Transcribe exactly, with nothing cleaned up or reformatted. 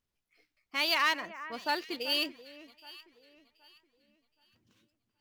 ها يا أنس، وصلت لإيه؟